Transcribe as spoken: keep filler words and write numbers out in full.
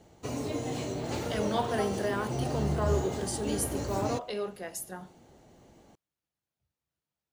È un'opera in tre atti con prologo per solisti, coro e orchestra.